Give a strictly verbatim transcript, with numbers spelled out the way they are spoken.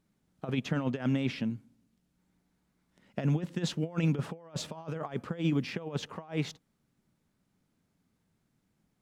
of eternal damnation. And with this warning before us, Father, I pray you would show us Christ